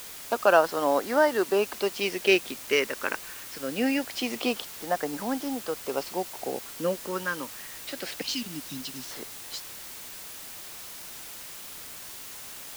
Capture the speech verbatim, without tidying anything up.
だからそのいわゆるベイクトチーズケーキって、だからそのニューヨークチーズケーキってなんか日本人にとってはすごくこう濃厚なの、ちょっとスペシャルな感じがする。